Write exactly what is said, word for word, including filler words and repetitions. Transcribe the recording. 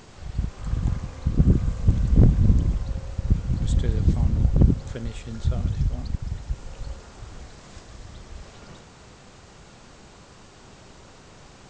Just do the final finish inside if you want.